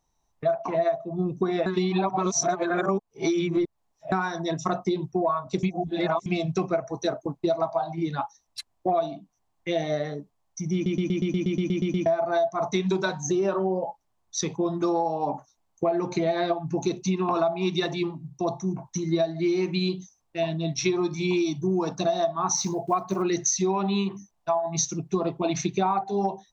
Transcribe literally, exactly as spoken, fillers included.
perché comunque lì la Balsavero e nel frattempo anche un allenamento per poter colpire la pallina. Poi eh, ti dico, partendo da zero, secondo quello che è un pochettino la media di un po' tutti gli allievi, eh, nel giro di due, tre, massimo quattro lezioni da un istruttore qualificato